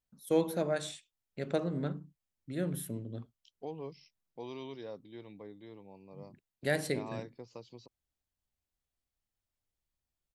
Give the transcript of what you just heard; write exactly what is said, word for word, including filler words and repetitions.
Soğuk savaş yapalım mı? Biliyor musun bunu? Olur. Olur olur ya biliyorum bayılıyorum onlara. Ya Gerçekten. harika saçma